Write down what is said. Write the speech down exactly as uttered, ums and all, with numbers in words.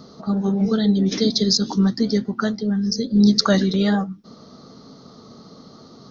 bagomba kungurana ibitekerezo ku mategeko kandi banoze imyitwarire yabo